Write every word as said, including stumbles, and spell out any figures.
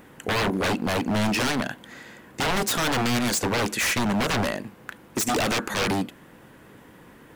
or a white knight mangina. The only time a man has the right to shame another man is the other party